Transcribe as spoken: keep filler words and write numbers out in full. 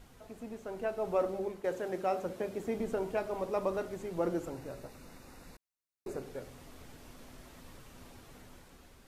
किसी भी संख्या का वर्गमूल कैसे निकाल सकते हैं? किसी भी संख्या का मतलब अगर किसी वर्ग संख्या का सकते हैं